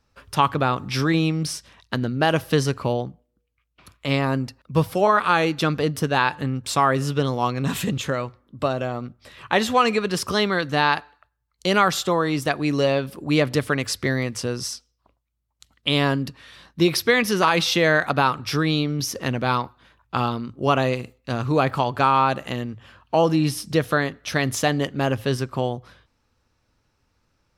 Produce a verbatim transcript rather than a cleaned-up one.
talk about dreams and the metaphysical. And before I jump into that, and sorry, this has been a long enough intro, but um, I just want to give a disclaimer that in our stories that we live, we have different experiences. And the experiences I share about dreams and about um, what I, uh, who I call God, and all these different transcendent metaphysical